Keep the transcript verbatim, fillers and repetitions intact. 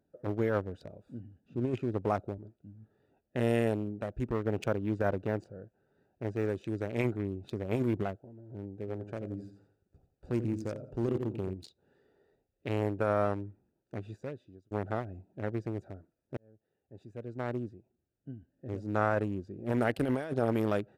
aware of herself. Mm-hmm. She knew she was a black woman, mm-hmm. and that people were going to try to use that against her and say that she was an angry, she's an angry black woman, and they're going to try to these, play these uh, political games. And um, like she said, she just went high every single time. And, and she said it's not easy. Mm. It's not easy. And I can imagine, I mean, like,